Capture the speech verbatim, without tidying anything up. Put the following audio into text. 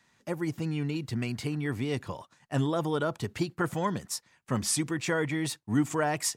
Everything you need to maintain your vehicle and level it up to peak performance, from superchargers, roof racks,